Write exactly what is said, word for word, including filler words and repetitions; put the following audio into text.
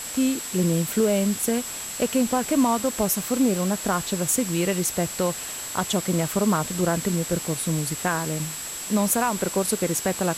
le mie influenze e che in qualche modo possa fornire una traccia da seguire rispetto a ciò che mi ha formato durante il mio percorso musicale. Non sarà un percorso che rispetta la